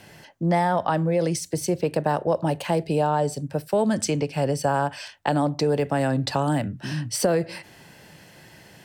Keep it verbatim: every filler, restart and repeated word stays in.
Now I'm really specific about what my K P Is and performance indicators are, and I'll do it in my own time. Mm. So